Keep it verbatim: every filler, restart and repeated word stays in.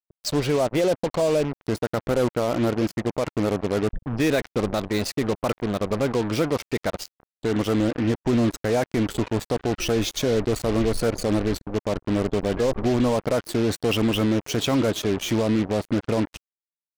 służyła wiele pokoleń. To jest taka perełka Narwiańskiego Parku Narodowego. Dyrektor Narwiańskiego Parku Narodowego Grzegorz Piekarski. Tutaj możemy nie płynąc kajakiem, suchą stopą przejść do samego serca Narwiańskiego Parku Narodowego. Główną atrakcją jest to, że możemy przeciągać się siłami własnych rąk